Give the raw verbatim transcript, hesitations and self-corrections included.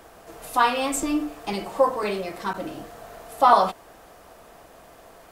financing and incorporating your company. Follow